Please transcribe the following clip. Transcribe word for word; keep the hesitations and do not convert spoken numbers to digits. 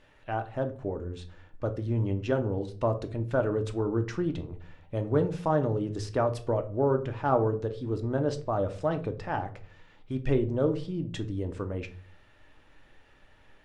at headquarters, but the Union generals thought the Confederates were retreating, and when finally the scouts brought word to Howard that he was menaced by a flank attack, he paid no heed to the information.